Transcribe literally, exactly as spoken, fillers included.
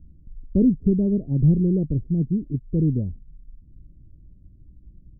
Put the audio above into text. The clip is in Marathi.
परिच्छेदावर आधारलेल्या प्रश्नाची उत्तरे द्या.